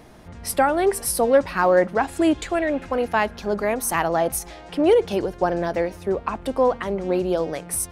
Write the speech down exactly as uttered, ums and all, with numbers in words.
Starlink's solar-powered, roughly two hundred twenty-five kilogram satellites communicate with one another through optical and radio links,